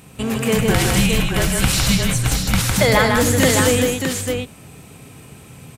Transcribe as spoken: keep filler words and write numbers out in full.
Landest du